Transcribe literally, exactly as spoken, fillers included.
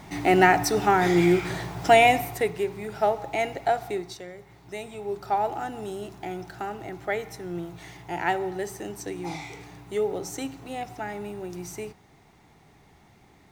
and not to harm you, plans to give you hope and a future. Then you will call on me and come and pray to me, and I will listen to you. You will seek me and find me when you seek